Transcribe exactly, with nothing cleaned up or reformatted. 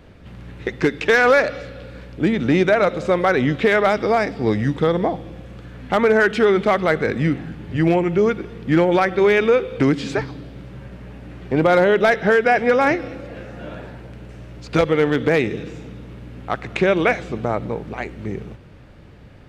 It could care less. Leave, leave that up to somebody. You care about the lights? Well, you cut them off. How many heard children talk like that? You you want to do it? You don't like the way it looks? Do it yourself. Anybody heard like heard that in your life? Stubborn and rebellious. I could care less about no light bill.